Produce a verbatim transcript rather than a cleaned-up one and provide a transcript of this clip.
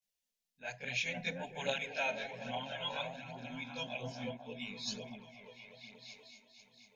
La crescente popolarità del fenomeno ha contribuito allo sviluppo di esso.